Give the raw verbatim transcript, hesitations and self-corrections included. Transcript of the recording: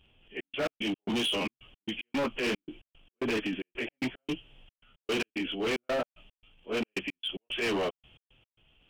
exact information, we cannot tell whether it is a technical, whether it is weather, whether it is whatever.